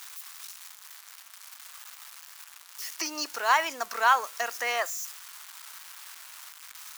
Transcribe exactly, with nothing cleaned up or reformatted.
Ты неправильно брал эр тэ эс.